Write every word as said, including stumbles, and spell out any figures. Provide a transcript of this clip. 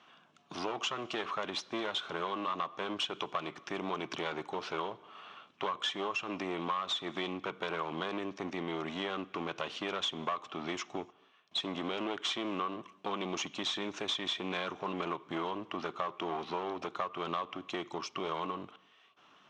Δόξαν και ευχαριστίας χρεών αναπέμψε το πανικτήρμον τριαδικό Θεό, το αξιώσαντι ημάς ειδήν πεπεραιωμένην την δημιουργίαν του μεταχείρα συμπάκτου δίσκου, συγκειμένου εξύμνων, όν η μουσική σύνθεση είναι έργων μελοποιών του δεκάτου ογδόου, δεκάτου ενάτου και εικοστού αιώνων,